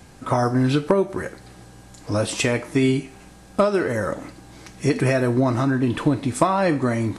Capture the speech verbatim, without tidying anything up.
carbon is appropriate. Let's check the other arrow. It had a one hundred twenty-five grain